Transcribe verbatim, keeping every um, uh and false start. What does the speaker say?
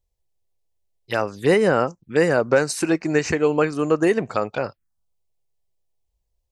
Ya veya veya ben sürekli neşeli olmak zorunda değilim kanka.